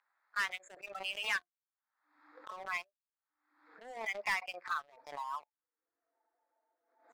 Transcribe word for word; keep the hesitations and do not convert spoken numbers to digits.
อ่านหนังสือพิมพ์วันนี้หรือยังเอาไหมเรื่องนั้นกลายเป็นข่าวใหญ่ไปแล้ว